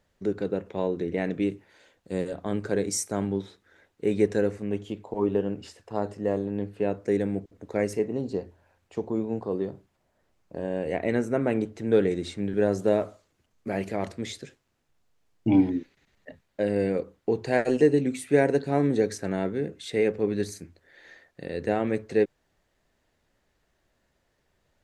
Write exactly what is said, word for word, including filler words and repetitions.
kadar pahalı değil. Yani bir e, Ankara, İstanbul, Ege tarafındaki koyların işte tatil yerlerinin fiyatlarıyla mu- mukayese edilince çok uygun kalıyor. E, ya en azından ben gittiğimde öyleydi. Şimdi biraz daha belki artmıştır. Hmm. E, otelde de lüks bir yerde kalmayacaksan abi şey yapabilirsin. E, devam ettirebilirsin.